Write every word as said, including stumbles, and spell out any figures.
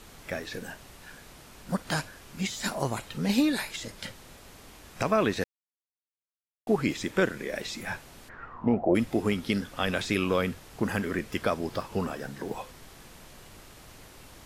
käisenä. Mutta missä ovat mehiläiset? Tavalliset kuhisi pörriäisiä, niin kuin puhuinkin aina silloin, kun hän yritti kavuta hunajan luo.